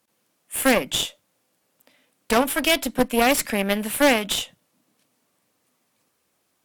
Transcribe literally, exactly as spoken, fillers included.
Fridge. Don't forget to put the ice cream in the fridge.